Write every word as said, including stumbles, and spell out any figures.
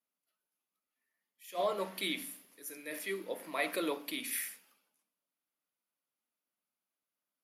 Sean O'Keefe is a nephew of Michael O'Keefe.